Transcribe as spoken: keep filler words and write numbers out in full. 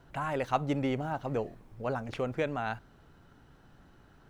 ได้เลยครับยินดีมากครับเดี๋ยววันหลังชวนเพื่อนมา